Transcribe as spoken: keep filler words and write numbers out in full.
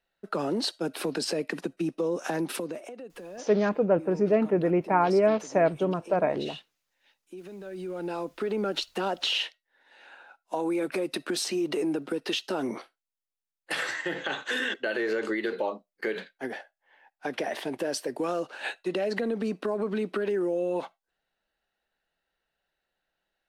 Segnato dal Presidente dell'Italia Sergio Mattarella. Even though you are now pretty much Dutch, or we are going to proceed in the British tongue. That is agreed upon. Good. Okay. Okay, fantastic. Well, today's going to be probably pretty raw.